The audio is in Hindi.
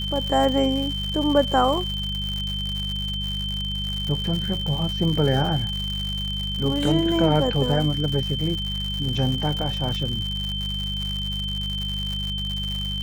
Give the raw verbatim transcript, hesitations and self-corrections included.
पता नहीं, तुम बताओ। लोकतंत्र बहुत सिंपल है यार। लोकतंत्र का अर्थ होता है मतलब बेसिकली जनता का शासन।